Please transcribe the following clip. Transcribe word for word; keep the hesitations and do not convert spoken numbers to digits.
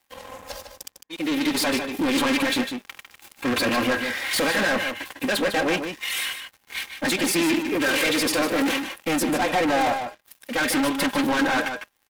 You did, you did decide, you know, you just want to reconnection from upside down here. So that kind of, it does work that way. As you can see, the edges and stuff, and, and the iPad in the Galaxy Note ten point one, uh,